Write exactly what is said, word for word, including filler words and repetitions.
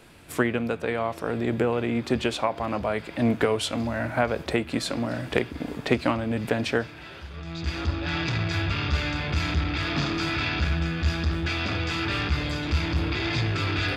freedom that they offer, the ability to just hop on a bike and go somewhere, have it take you somewhere, take, take you on an adventure.